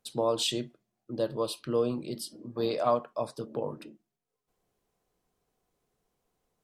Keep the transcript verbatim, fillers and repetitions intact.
small ship that was plowing its way out of the port.